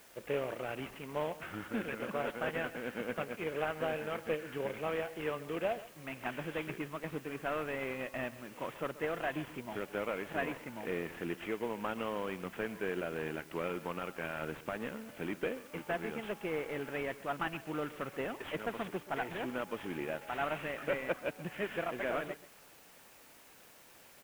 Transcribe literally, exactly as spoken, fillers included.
Sorteo rarísimo, le tocó a España, Irlanda del Norte, Yugoslavia y Honduras. Me encanta ese tecnicismo que has utilizado de eh, sorteo rarísimo. Sorteo rarísimo. rarísimo. Eh, se eligió como mano inocente la del actual monarca de España, Felipe. ¿Estás diciendo que el rey actual manipuló el sorteo? Es ¿Estas son tus palabras? Es una posibilidad. Palabras de, de, de, de, de